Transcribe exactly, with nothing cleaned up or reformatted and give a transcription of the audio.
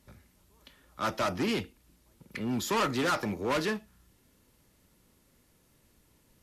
А тады, у сорок дзевятым годзе,